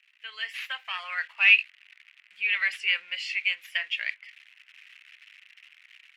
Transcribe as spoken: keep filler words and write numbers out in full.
The lists that follow are quite University of Michigan-centric.